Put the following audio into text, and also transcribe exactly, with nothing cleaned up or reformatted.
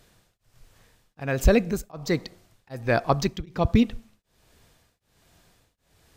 And I'll select this object as the object to be copied.